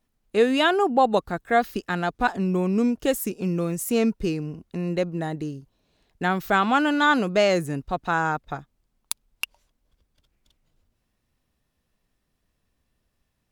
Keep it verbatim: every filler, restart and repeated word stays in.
Ewia no bɔbɔ kakra fi anapa nnɔnnum kesi nnɔnsia mpɛmu ndɛbnade yi, na mframa no n'ano bɛyɛ dzen papaapa.